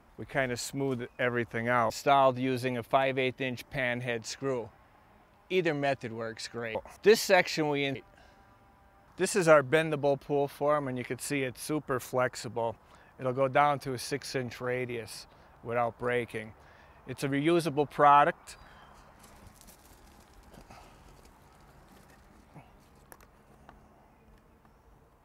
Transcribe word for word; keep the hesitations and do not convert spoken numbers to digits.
we kind of smooth everything out. Installed using a five eighths inch pan head screw. Either method works great. This section we in this is our bendable pull form, and you can see it's super flexible. It'll go down to a six inch radius without breaking. It's a reusable product.